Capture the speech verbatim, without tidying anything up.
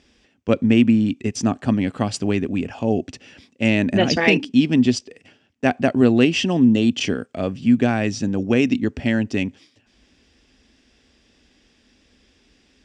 but maybe it's not coming across the way that we had hoped. And, and That's I right. think even just that, that relational nature of you guys and the way that you're parenting,